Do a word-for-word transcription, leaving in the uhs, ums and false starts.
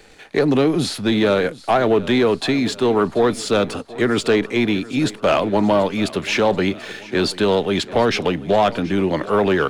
In the news, the uh, Iowa D O T still reports that Interstate eighty eastbound, one mile east of Shelby, is still at least partially blocked and due to an earlier